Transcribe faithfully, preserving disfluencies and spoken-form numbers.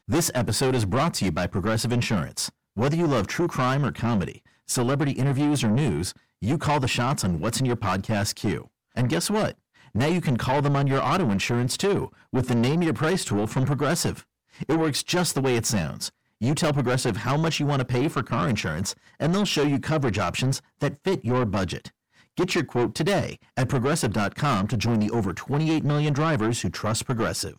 This episode is brought to you by Progressive Insurance. Whether you love true crime or comedy, celebrity interviews or news, you call the shots on what's in your podcast queue. And guess what? Now you can call them on your auto insurance too with the Name Your Price tool from Progressive. It works just the way it sounds. You tell Progressive how much you want to pay for car insurance, and they'll show you coverage options that fit your budget. Get your quote today at Progressive dot com to join the over twenty-eight million drivers who trust Progressive.